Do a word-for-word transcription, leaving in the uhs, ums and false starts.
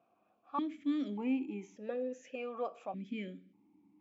How far away is Monk's Hill Road from here?